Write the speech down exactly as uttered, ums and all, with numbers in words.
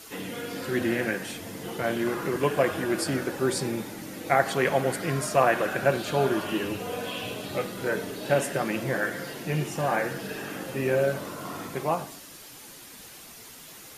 three D image, and you, it would look like you would see the person actually almost inside, like the head and shoulders view of the test dummy here, inside the, uh, the glass.